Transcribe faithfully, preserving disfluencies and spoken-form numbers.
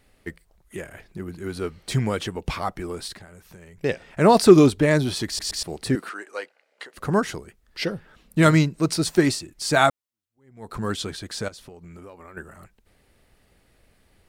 Yeah, it was it was a too much of a populist kind of thing. Yeah, and also those bands were successful too, like commercially. Sure. You know, I mean, let's let's face it, Savage is way more commercially successful than the Velvet Underground.